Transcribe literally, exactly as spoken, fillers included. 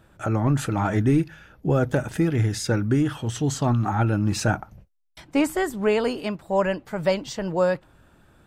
العنف العائلي وتأثيره السلبي خصوصا على النساء. This is really important prevention work.